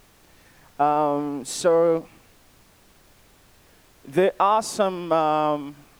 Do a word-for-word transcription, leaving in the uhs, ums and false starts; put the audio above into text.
Um, so there are some um,